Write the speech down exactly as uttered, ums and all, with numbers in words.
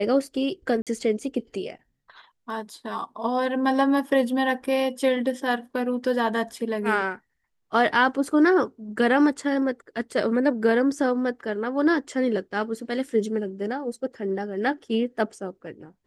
उसकी कंसिस्टेंसी कितनी है। अच्छा, और मतलब मैं फ्रिज में रख के चिल्ड सर्व करूँ तो ज्यादा अच्छी लगेगी? हाँ, और आप उसको ना गरम अच्छा मत अच्छा मतलब गरम सर्व मत करना, वो ना अच्छा नहीं लगता। आप उसे पहले फ्रिज में रख देना, उसको ठंडा करना, खीर तब सर्व करना।